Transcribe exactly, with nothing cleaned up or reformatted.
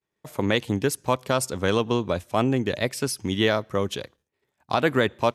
for making this podcast available by funding the Access Media project. Other great podcasts